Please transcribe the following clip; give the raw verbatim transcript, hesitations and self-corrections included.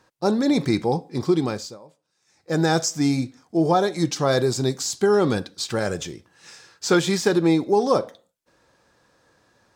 on many people, including myself, and that's the, well, why don't you try it as an experiment strategy? So she said to me, well, look,